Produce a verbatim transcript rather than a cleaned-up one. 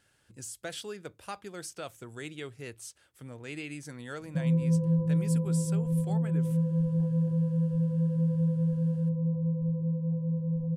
Especially the popular stuff, the radio hits from the late eighties and the early nineties. That music was so formative.